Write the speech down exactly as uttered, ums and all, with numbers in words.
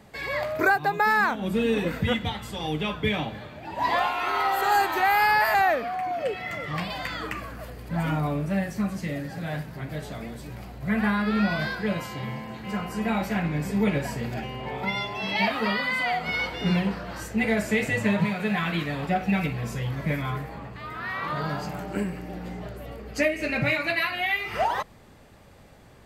Pratama， 我是 B-box 手，我叫 Bill。圣杰。好，那我们在唱之前，先来玩个小游戏。我看大家都那么热情，我想知道一下你们是为了谁来？然后我问说，你们那个谁谁谁的朋友在哪里呢？我就要听到你们的声音 ，OK 吗？我问一下 ，Jason 的朋友在哪里？